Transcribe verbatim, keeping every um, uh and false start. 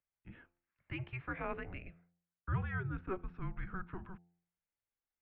Thank you for having me. Earlier in this episode, we heard from